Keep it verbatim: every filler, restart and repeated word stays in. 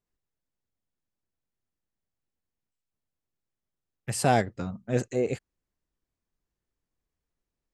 Exacto. Es, es